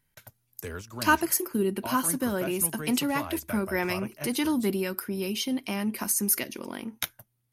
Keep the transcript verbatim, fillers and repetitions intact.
There's Grainger. Topics included the possibilities of interactive programming, digital video creation, and custom scheduling.